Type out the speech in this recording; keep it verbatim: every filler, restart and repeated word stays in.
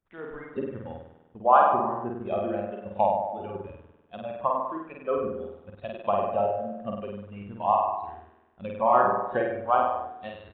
After a brief interval, the wide doors at the other end of the hall slid open, and the Konkrookan notables, attended by a dozen company native officers and a guard with trained rifles, entered.